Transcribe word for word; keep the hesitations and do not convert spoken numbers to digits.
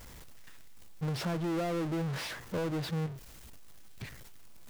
Nos ha ayudado Dios, oh Dios mío.